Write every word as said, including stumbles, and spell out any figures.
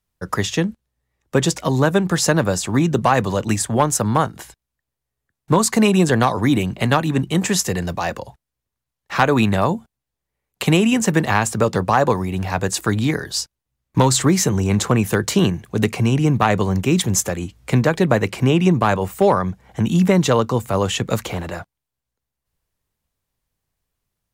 are Christian, but just eleven percent of us read the Bible at least once a month. Most Canadians are not reading and not even interested in the Bible. How do we know? Canadians have been asked about their Bible reading habits for years. Most recently in twenty thirteen with the Canadian Bible Engagement Study conducted by the Canadian Bible Forum and the Evangelical Fellowship of Canada.